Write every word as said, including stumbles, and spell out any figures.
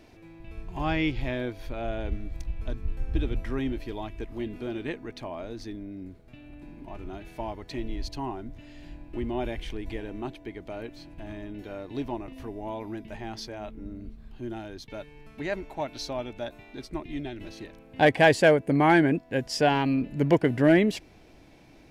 I have um, a bit of a dream, if you like, that when Bernadette retires in, I don't know, five or ten years' time, we might actually get a much bigger boat and uh, live on it for a while and rent the house out, and who knows, but we haven't quite decided that. It's not unanimous yet. Okay, so at the moment it's um, the Book of Dreams.